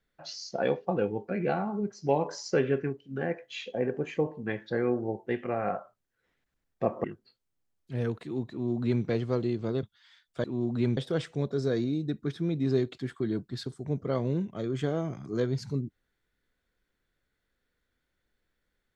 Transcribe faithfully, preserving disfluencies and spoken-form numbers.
Aí eu falei, eu vou pegar o Xbox, aí já tem o Kinect, aí depois tinha o Kinect, aí eu voltei pra, pra dentro. É, o, que- o, que- o Game Pass vale, vale. Faz o Game Pass, tuas contas aí, e depois tu me diz aí o que tu escolheu. Porque se eu for comprar um, aí eu já levo em